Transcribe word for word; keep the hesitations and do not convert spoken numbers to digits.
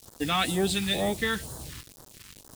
You're not using the anchor?